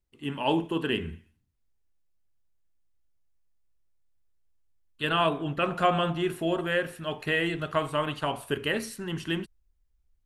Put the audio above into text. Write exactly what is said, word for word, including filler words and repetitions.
im Auto drin. Genau, und dann kann man dir vorwerfen, okay, und dann kannst du sagen, ich habe es vergessen, im schlimmsten